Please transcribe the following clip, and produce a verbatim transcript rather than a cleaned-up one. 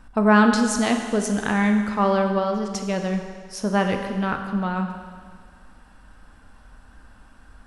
Around his neck was an iron collar welded together so that it could not come off.